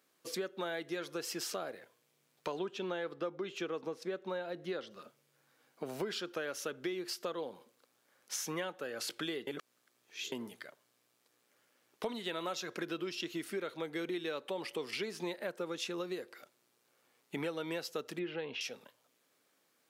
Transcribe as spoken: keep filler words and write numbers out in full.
Разноцветная одежда Сесаря, полученная в добычу разноцветная одежда, вышитая с обеих сторон, снятая с плеч священника. Помните, на наших предыдущих эфирах мы говорили о том, что в жизни этого человека имело место три женщины.